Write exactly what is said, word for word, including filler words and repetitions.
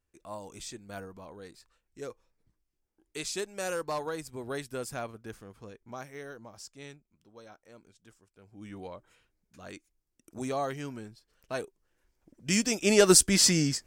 oh, it shouldn't matter about race. Yo, it shouldn't matter about race, but race does have a different play. My hair, my skin, the way I am is different than who you are. Like, we are humans. Like, do you think any other species